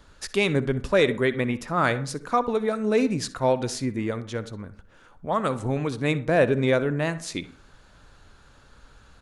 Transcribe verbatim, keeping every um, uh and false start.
This game had been played a great many times. A couple of young ladies called to see the young gentleman, one of whom was named Bet and the other Nancy.